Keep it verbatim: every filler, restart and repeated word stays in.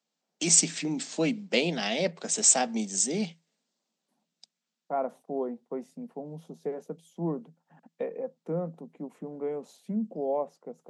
Esse filme foi bem na época, você sabe me dizer? Cara, foi, foi sim, foi um sucesso absurdo. É, é tanto que o filme ganhou cinco Oscars,